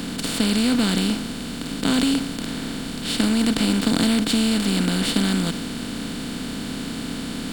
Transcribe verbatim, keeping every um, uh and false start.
Say to your body, body, show me the painful energy of the emotion I'm looking